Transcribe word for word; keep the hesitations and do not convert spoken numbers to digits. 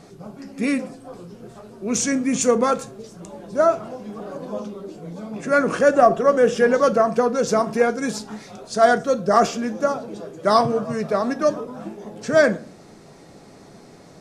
דין უსინდისობად და ჩვენ ვხედავთ რომ ეს შეიძლება დამთავრდეს ამ თეატრის საერთოდ დაშლით და დაღუპვით. ამიტომ ჩვენ